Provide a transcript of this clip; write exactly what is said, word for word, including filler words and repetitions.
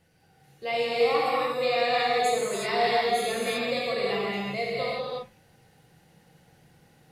La idea fue creada y desarrollada inicialmente por el arquitecto